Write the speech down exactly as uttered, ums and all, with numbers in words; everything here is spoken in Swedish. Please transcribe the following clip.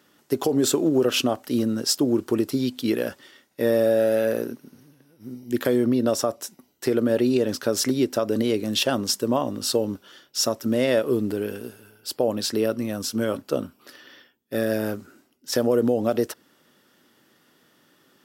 det kom ju så oerhört snabbt in storpolitik i det. Eh, vi kan ju minnas att till och med regeringskansliet hade en egen tjänsteman som satt med under spaningsledningens möten. Eh, sen var det många det